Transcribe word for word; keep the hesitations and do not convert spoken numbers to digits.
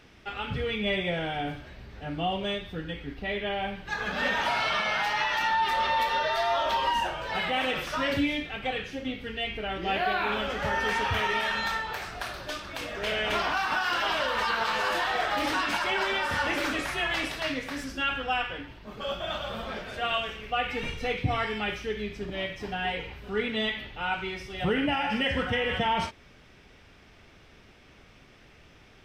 I'm doing a, uh, a moment for Nick Rekieta. I've got a tribute. I've got a tribute for Nick that I would like yeah. everyone to participate in. Yeah. This is a serious. This is a serious thing. This is not for laughing. So if you'd like to take part in my tribute to Nick tonight, free Nick, obviously. Free not Nick Rekieta costume.